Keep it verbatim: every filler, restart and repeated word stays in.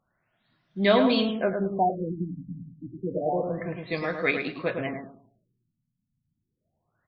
No means of recycling provided for consumer-grade equipment.